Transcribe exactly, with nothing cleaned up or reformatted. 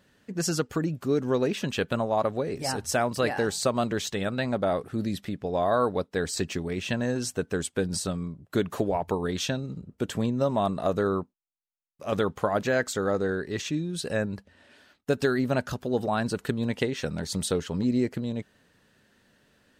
This is a pretty good relationship in a lot of ways. Yeah. It sounds like yeah. there's some understanding about who these people are, what their situation is, that there's been some good cooperation between them on other other projects or other issues, and that there are even a couple of lines of communication. There's some social media communication.